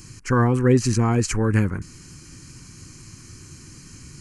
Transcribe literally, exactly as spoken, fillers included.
Charles raised his eyes toward heaven.